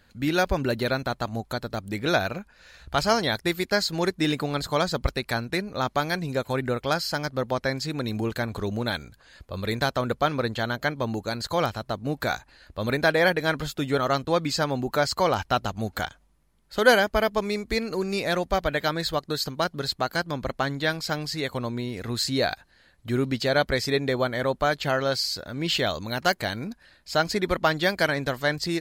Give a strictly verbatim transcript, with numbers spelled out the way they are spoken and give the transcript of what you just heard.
bila pembelajaran tatap muka tetap digelar. Pasalnya, aktivitas murid di lingkungan sekolah seperti kantin, lapangan hingga koridor kelas sangat berpotensi menimbulkan kerumunan. Pemerintah tahun depan merencanakan pembukaan sekolah tatap muka. Pemerintah daerah dengan persetujuan orang tua bisa membuka sekolah tatap muka. Saudara, para pemimpin Uni Eropa pada Kamis waktu setempat bersepakat memperpanjang sanksi ekonomi Rusia. Juru bicara Presiden Dewan Eropa Charles Michel mengatakan sanksi diperpanjang karena intervensi